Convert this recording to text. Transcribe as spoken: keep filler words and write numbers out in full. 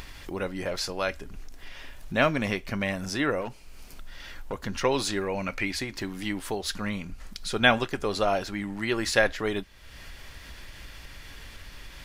whatever you have selected. Now I'm going to hit Command zero or Control zero on a P C to view full screen. So now look at those eyes. We really saturated